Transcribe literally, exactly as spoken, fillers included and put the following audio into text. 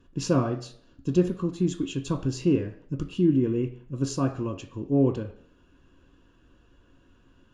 Besides, the difficulties which atop us here are peculiarly of a psychological order.